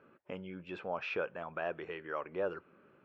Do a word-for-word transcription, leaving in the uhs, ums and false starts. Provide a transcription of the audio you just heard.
and you just want to shut down bad behavior altogether.